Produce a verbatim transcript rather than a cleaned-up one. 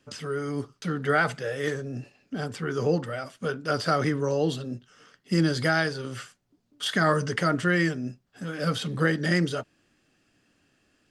through through draft day and, and through the whole draft. But that's how he rolls. And he and his guys have scoured the country and have some great names up.